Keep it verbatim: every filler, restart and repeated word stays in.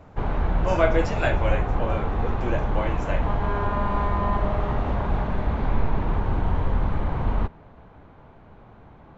No, but imagine like for like for to that point it's like